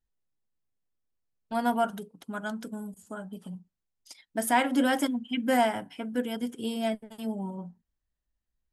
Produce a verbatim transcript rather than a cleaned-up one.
وانا برضو كنت مرنت كونغ فو قبل كده. بس عارف دلوقتي انا بحب بحب رياضة ايه يعني،